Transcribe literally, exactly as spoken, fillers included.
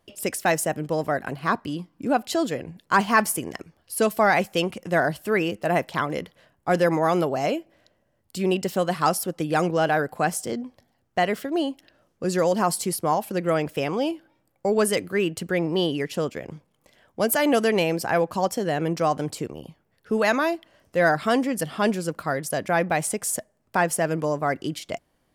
six five seven Boulevard unhappy, you have children. I have seen them. So far, I think there are three that I have counted. Are there more on the way? Do you need to fill the house with the young blood I requested? Better for me. Was your old house too small for the growing family? Or was it greed to bring me your children? Once I know their names, I will call to them and draw them to me. Who am I? There are hundreds and hundreds of cards that drive by six five seven Boulevard each day.